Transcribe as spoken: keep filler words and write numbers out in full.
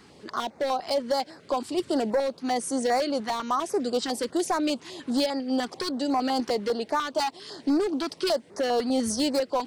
apo edhe konfliktin e botës mes Izraelit dhe Hamasit, duke qenë se ky samit vjen në këto dy momente delikate, nuk do të ketë një zgjidhje konkrete